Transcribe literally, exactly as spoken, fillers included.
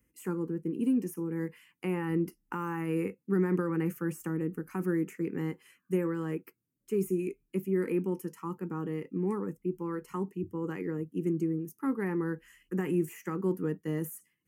struggled with an eating disorder. And I remember when I first started recovery treatment, they were like, J C, if you're able to talk about it more with people or tell people that you're like even doing this program or that you've struggled with this,